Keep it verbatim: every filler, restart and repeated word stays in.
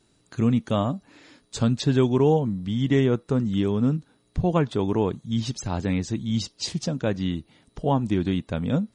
그러니까 전체적으로 미래의 어떤 예언은 포괄적으로 이십사 장에서 이십칠 장까지 포함되어져 있다면